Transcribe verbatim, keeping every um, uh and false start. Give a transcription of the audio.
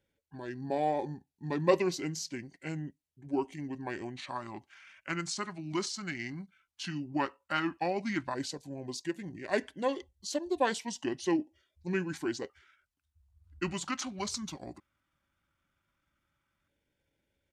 my mom, my mother's instinct and working with my own child. And instead of listening to what all the advice everyone was giving me, I no, some of the advice was good. So let me rephrase that. It was good to listen to all the